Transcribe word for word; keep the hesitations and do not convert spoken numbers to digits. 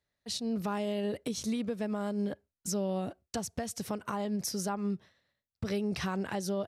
Weil ich liebe, wenn man so das Beste von allem zusammenbringen kann. Also